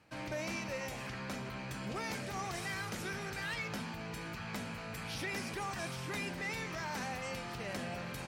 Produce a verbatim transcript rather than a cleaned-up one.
Baby, we're going out tonight. She's gonna treat me right, yeah.